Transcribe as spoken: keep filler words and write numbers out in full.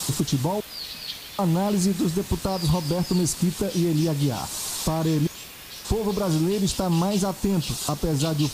do futebol, análise dos deputados Roberto Mesquita e Eli Aguiar. Para ele, o povo brasileiro está mais atento, apesar de o